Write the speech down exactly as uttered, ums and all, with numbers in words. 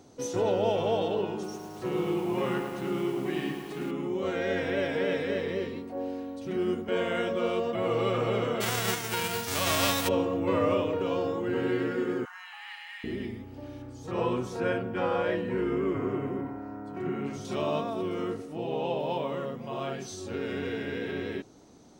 Souls to work, to weep, to wake, to bear the burden of a world aweary. So send I you to suffer for my sake.